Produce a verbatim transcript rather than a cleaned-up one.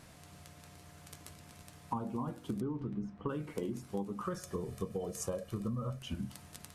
"I'd like to build a display case for the crystal," the boy said to the merchant.